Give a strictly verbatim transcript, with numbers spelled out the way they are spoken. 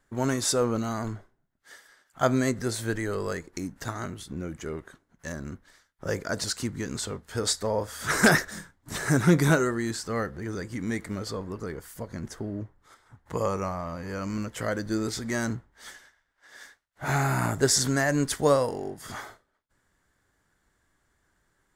one eighty-seven, um, I've made this video like eight times, no joke, and like I just keep getting so pissed off that I gotta restart because I keep making myself look like a fucking tool. But uh, yeah, I'm gonna try to do this again. Ah, this is Madden twelve.